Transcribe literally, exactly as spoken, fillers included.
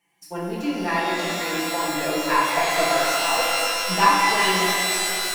When we do magic and transform those aspects of ourselves, that's when